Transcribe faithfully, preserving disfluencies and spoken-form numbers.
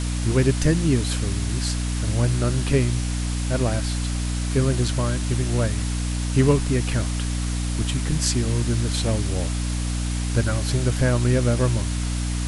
He waited ten years for release, and when none came, at last, feeling his mind giving way, he wrote the account, which he concealed in the cell wall, denouncing the family of Evrémonde